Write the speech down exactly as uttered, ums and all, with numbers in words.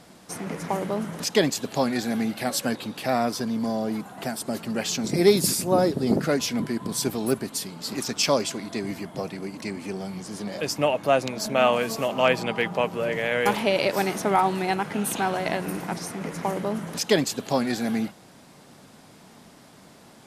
I think it's horrible. It's getting to the point, isn't it? I mean, you can't smoke in cars anymore, you can't smoke in restaurants. It is slightly encroaching on people's civil liberties. It's a choice what you do with your body, what you do with your lungs, isn't it? It's not a pleasant smell, it's not nice in a big public area. I hate it when it's around me and I can smell it, and I just think it's horrible. It's getting to the point, isn't it? I mean,